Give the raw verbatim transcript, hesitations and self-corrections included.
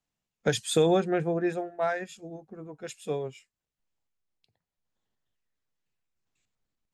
as pessoas, mas valorizam mais o lucro do que as pessoas.